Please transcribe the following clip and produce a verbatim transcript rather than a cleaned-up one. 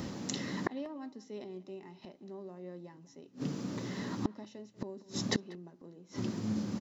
I didn't want to say anything I had no lawyer, Yang said, on questions posed to him by police.